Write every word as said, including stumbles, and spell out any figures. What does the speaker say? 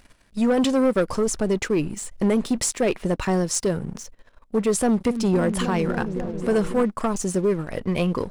You enter the river close by the trees, and then keep straight for the pile of stones, which is some fifty yards higher up, for the ford crosses the river at an angle.